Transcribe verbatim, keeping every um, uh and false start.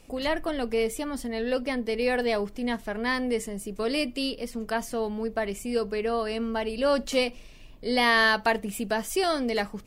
Con lo que decíamos en el bloque anterior de Agustina Fernández en Cipolletti, es un caso muy parecido pero en Bariloche. La participación de la justicia